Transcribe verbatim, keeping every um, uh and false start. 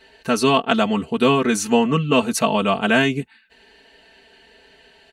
تزا علم الهدی رضوان الله تعالی علیه